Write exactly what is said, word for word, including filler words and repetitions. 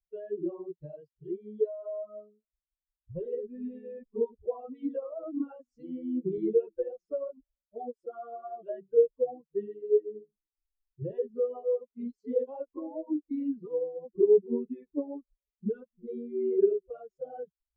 paye Castilla. Prévu qu'aux trois mille hommes à six mille personnes, on s'arrête de compter. Les officiers racontent qu'ils ont au bout du compte neuf mille passages